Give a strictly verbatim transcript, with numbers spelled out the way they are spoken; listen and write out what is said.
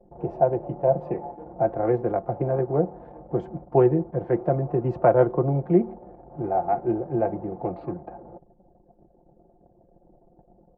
que sabe citarse a través de la página de web, pues puede perfectamente disparar con un clic la, la, la videoconsulta.